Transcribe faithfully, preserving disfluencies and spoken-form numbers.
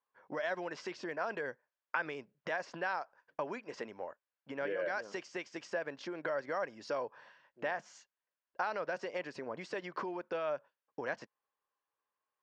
where everyone is six three and under, I mean, that's not a weakness anymore. You know, yeah, you don't got yeah. six six, six seven shooting guards guarding you. So yeah. that's, I don't know, that's an interesting one. You said you cool with the, oh, that's a